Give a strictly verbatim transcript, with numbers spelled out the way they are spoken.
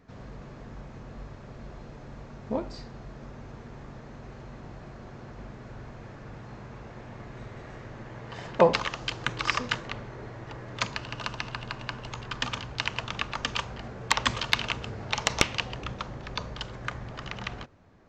What? Oh.